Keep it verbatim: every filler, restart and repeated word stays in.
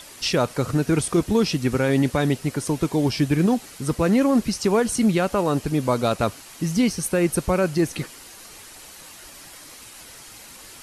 В Чатках на Тверской площади в районе памятника Салтыкову-Щедрину запланирован фестиваль «Семья талантами богата». Здесь состоится парад детских